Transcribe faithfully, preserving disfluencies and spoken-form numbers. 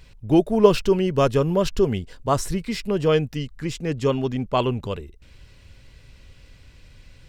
গোকুল অষ্টমী বা জন্মাষ্টমী বা শ্রীকৃষ্ণ জয়ন্তী কৃষ্ণের জন্মদিন পালন করে।